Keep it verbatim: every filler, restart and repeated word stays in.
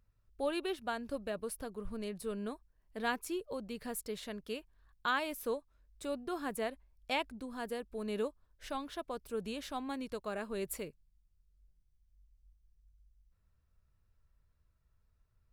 পরিবেশবান্ধব ব্যবস্থা গ্রহণের জন্য রাঁচি ও দীঘা স্টেশনকে আইএসও চোদ্দো হাজার এক দুহাজার পনেরো শংসাপত্র দিয়ে সম্মানিত করা হয়েছে।